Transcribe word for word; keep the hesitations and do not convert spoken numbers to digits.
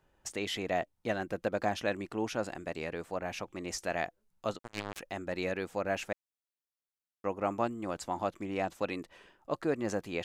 Tésére jelentette be Kásler Miklós, az emberi erőforrások minisztere. Az uniós emberi erőforrás programban nyolcvanhat milliárd forint, a környezeti és